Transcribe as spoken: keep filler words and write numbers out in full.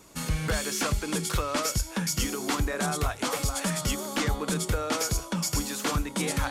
Baddest up in the club, you the one that I like. You can get with a thug, we just want to get high.